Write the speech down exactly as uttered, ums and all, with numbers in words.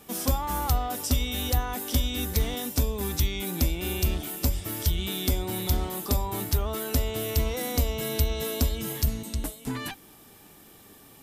Forte aqui dentro de mim que eu não controlei.